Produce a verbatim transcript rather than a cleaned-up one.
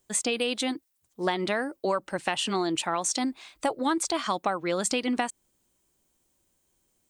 estate agent, lender, or professional in Charleston that wants to help our real estate investors